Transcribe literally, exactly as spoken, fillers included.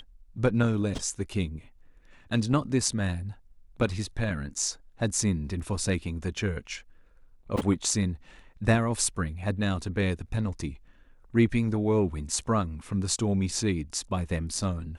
but no less the king. And not this man, but his parents, had sinned in forsaking the church, of which sin their offspring had now to bear the penalty, reaping the whirlwind sprung from the stormy seeds by them sown.